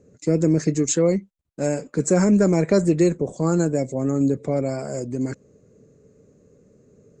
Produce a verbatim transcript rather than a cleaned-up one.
چا د مخې جوړ شوی، که څه هم د مرکز د ډېر پخوانه د افغانانو دپاره د